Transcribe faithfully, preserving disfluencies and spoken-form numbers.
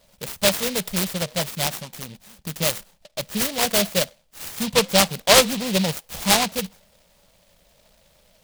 especially in the case of the French national team, because a team, like I said, super talented, arguably the most talented